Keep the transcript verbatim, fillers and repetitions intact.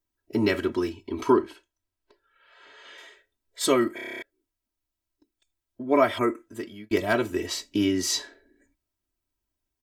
inevitably improve. So what I hope that you get out of this is